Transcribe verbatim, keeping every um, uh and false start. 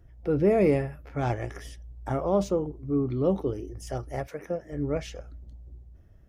Bavaria products are also brewed locally in South Africa and Russia.